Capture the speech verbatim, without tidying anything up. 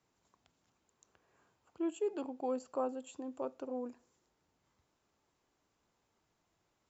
включи другой сказочный патруль